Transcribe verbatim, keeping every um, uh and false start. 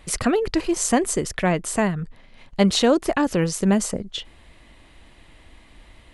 "He's coming to his senses," cried Sam, and showed the others the message.